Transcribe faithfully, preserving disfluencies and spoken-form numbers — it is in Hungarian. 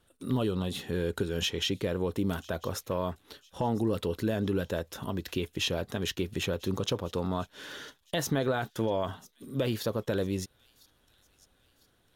Nagyon nagy közönség siker volt, imádták azt a hangulatot, lendületet, amit képviseltem, és képviseltünk a csapatommal. Ezt meglátva behívtak a televízió.